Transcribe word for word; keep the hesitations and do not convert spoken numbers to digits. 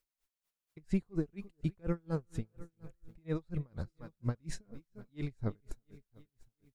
Es hijo de Rick y Carol Lansing. Tiene dos hermanas, Marissa y Elizabeth.